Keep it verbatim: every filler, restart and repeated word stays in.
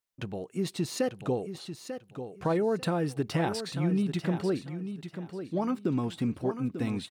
is to set goals. Prioritize the tasks you need to complete. One of the most important things